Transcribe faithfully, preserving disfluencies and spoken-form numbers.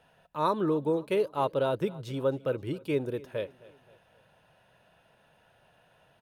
आम लोगों के आपराधिक जीवन पर भी केंद्रित है।